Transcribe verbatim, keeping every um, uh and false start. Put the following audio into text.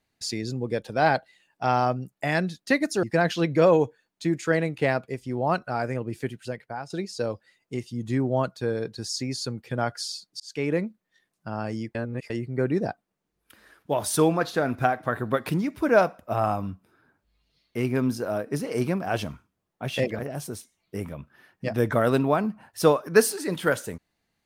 season. We'll get to that. Um, and tickets are, you can actually go to training camp if you want. Uh, I think it'll be fifty percent capacity. So if you do want to, to see some Canucks skating, uh, you can, you can go do that. Well, so much to unpack, Parker, but can you put up, um, Agum's, uh, is it Agum? Agum. I should I ask this Agum, yeah. The Garland one. So this is interesting.